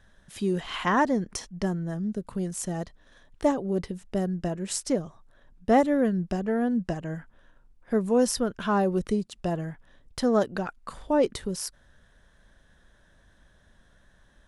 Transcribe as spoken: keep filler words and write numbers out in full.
If you hadn't done them, the queen said, that would have been better still. Better and better and better. Her voice went high with each better, till it got quite to a